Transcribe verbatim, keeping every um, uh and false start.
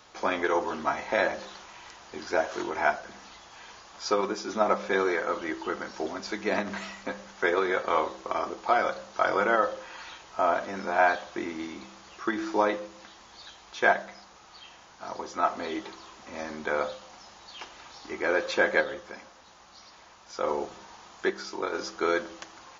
playing it over in my head exactly what happened. So this is not a failure of the equipment, but once again, failure of uh, the pilot, pilot error, uh, in that the pre-flight check uh, was not made, and uh, you got to check everything. So Bixler is good.